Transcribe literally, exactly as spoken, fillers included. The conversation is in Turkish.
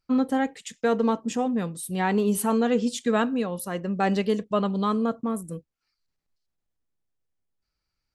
anlatarak küçük bir adım atmış olmuyor musun? Yani insanlara hiç güvenmiyor olsaydın bence gelip bana bunu anlatmazdın.